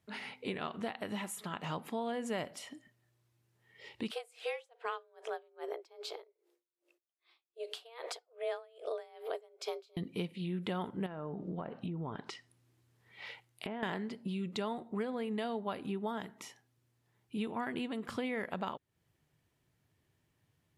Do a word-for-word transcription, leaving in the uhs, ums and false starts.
You know, that that's not helpful, is it? Because here's the problem with living with intention. You can't really live with intention if you don't know what you want. And you don't really know what you want. You aren't even clear about